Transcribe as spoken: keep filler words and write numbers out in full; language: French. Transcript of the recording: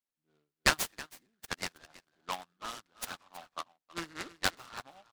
de l'incertitude, c'est-à-dire le lendemain de Saint-Valentin. Et apparemment,